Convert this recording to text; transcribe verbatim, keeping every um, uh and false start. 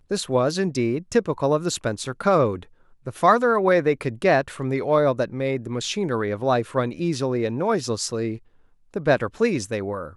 This was, indeed, typical of the Spencer Code. The farther away they could get from the oil that made the machinery of life run easily and noiselessly, the better pleased they were.